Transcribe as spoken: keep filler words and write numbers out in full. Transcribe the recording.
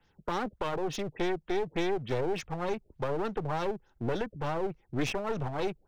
પાંચ પાડોશી છે તે છે જયેશભાઈ, બળવંતભાઈ, લલિતભાઈ, વિશાલભાઈ